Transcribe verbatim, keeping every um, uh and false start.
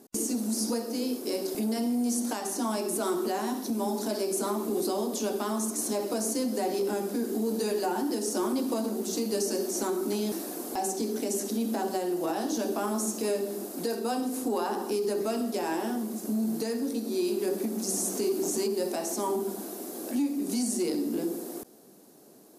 Si vous souhaitez être une administration exemplaire qui montre l'exemple aux autres, je pense qu'il serait possible d'aller un peu au-delà de ça. On n'est pas obligé de s'en tenir à ce qui est prescrit par la loi. Je pense que de bonne foi et de bonne guerre, vous devriez le publiciser de façon plus visible.